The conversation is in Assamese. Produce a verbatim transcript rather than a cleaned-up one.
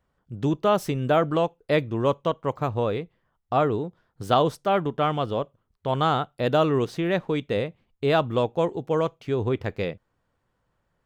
দুটা চিণ্ডাৰ ব্লক এক দূৰত্বত ৰখা হয় আৰু জাউষ্টাৰ দুটাৰ মাজত টনা এডাল ৰছীৰে সৈতে এয়া ব্লকৰ ওপৰত থিয় হৈ থাকে।